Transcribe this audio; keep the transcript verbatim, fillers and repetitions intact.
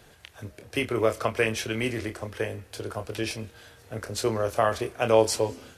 And people who have complaints should immediately complain to the Competition and Consumer Authority, and also